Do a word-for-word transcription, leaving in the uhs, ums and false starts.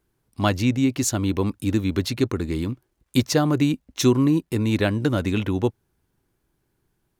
മജീദിയയ്ക്ക് സമീപം ഇത് വിഭജിക്കപ്പെടുകയും ഇഛാമതി, ചുർണി എന്നീ രണ്ട് നദികൾ രൂപ